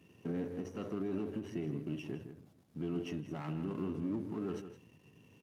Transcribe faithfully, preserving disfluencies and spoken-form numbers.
è stato reso più semplice, velocizzando lo sviluppo del